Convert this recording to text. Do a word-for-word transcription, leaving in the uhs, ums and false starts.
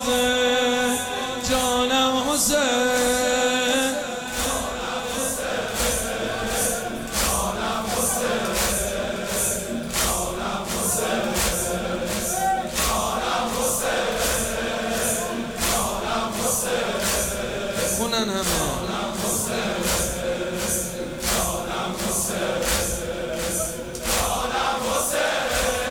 جانم حسین خونن همه